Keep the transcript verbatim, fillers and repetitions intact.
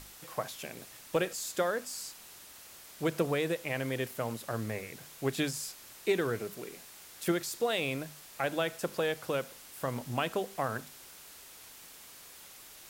question, but it starts with the way that animated films are made, which is iteratively. To explain, I'd like to play a clip from Michael Arndt,